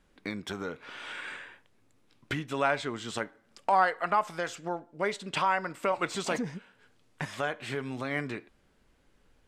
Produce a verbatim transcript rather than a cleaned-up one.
into the Pete DeLasso was just like, all right, enough of this. We're wasting time in film. It's just like, let him land it.